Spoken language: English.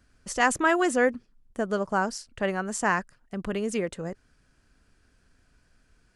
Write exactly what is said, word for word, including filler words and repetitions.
Just ask my wizard, said Little Klaus, turning on the sack and putting his ear to it.